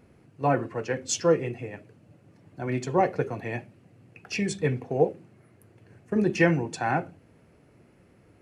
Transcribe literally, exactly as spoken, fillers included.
library project straight in here. Now we need to right click on here, choose import. From the general tab,